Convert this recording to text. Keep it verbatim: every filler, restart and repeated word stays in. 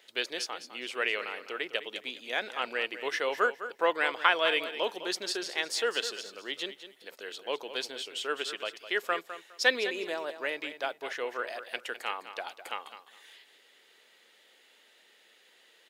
Business on News Radio nine thirty W B E N. I'm Randy Bushover, the program highlighting local businesses and services in the region. And if there's a local business or service you'd like to hear from, send me an email at randy dot bushover at entercom dot com.